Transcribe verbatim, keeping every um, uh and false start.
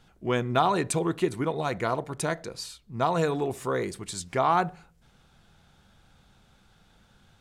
when Nolly had told her kids, we don't lie, God will protect us, Nolly had a little phrase, which is God